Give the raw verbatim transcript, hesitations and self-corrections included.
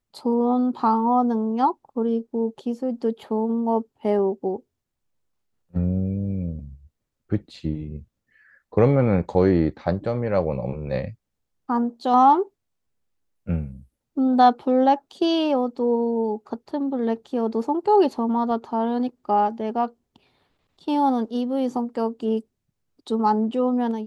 좋은 방어 능력, 그리고 기술도 좋은 거 배우고. 음, 그치. 그러면은 거의 단점이라고는 없네. 단점? 음, 근데 블랙키어도, 같은 블랙키어도 성격이 저마다 다르니까 내가 키우는 이브이 성격이 좀 안 좋으면